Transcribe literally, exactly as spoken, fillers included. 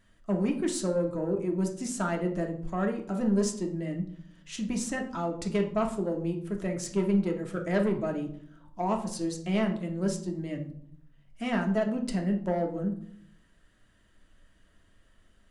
A week or so ago, it was decided that a party of enlisted men should be sent out to get buffalo meat for Thanksgiving dinner for everybody, officers and enlisted men, and that Lieutenant Baldwin